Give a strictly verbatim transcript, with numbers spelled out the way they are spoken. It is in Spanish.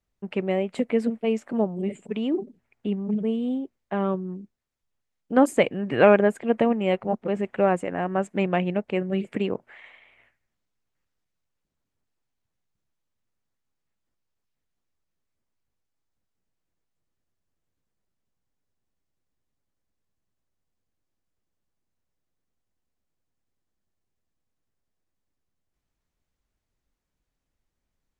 aunque me ha dicho que es un país como muy frío y muy, am, no sé, la verdad es que no tengo ni idea cómo puede ser Croacia, nada más me imagino que es muy frío.